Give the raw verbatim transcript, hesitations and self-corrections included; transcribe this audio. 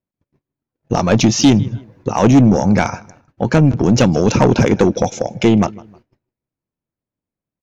嗱，咪住先，嗱，我冤枉㗎，我根本就冇偷睇到國防機密。